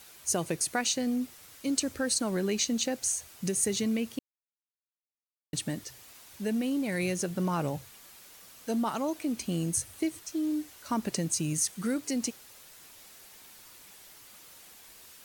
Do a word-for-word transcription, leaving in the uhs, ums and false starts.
self-expression, interpersonal relationships, decision-making, management. The main areas of the model. The model contains fifteen competencies grouped into